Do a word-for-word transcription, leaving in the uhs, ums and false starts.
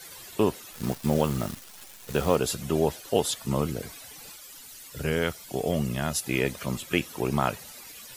upp mot molnen och det hördes ett dovt åskmuller. Rök och ånga steg från sprickor i mark